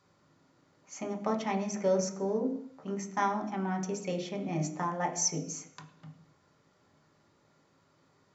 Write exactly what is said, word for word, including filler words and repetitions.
Singapore Chinese Girls' School, Queenstown M R T Station and Starlight Suites